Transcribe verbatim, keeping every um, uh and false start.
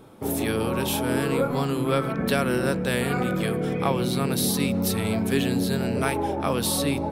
Fuel, that's for anyone who ever doubted at the end of you. I was on a C team, visions in the night, I was C